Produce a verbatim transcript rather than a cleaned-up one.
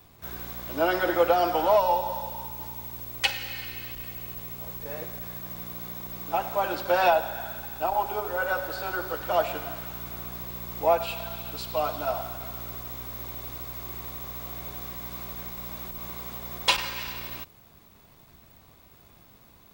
And then I'm going to go down below. Okay. Not quite as bad. Now we'll do it right at the center of percussion. Watch the spot now.